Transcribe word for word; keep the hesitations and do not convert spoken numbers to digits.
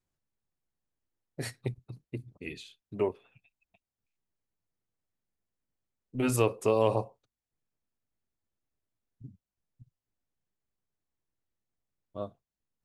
ايش دور. بالظبط اه. اه